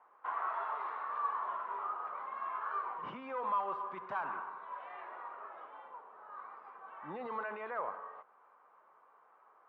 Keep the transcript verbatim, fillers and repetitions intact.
hiyo mahospitali. Nyinyi mnanielewa?